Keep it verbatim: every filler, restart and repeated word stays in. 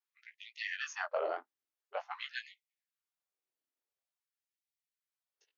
Que sea para la familia, ¿no?